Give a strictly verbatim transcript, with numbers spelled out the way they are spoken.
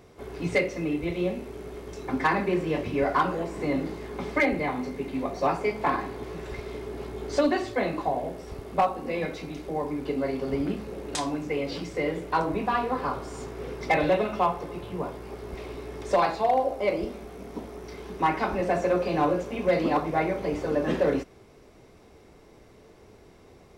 He said to me, Vivian, I'm kind of busy up here. I'm going to send a friend down to pick you up. So I said, fine. So this friend calls about the day or two before we were getting ready to leave on Wednesday, and she says, I will be by your house at eleven o'clock to pick you up. So I told Eddie, my accompanist, I said, okay, now let's be ready. I'll be by your place at eleven thirty.